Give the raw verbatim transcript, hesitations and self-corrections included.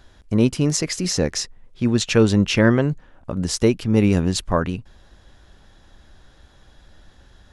In eighteen sixty-six, he was chosen chairman of the state committee of his party.